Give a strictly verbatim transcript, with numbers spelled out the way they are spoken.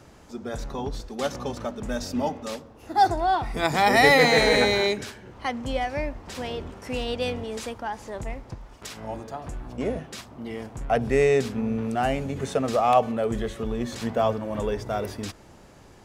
The best coast. The West Coast got the best smoke, though. Hey! Have you ever played, created music while sober? All the time. Yeah. Yeah. I did ninety percent of the album that we just released, three thousand one A Laced Odyssey.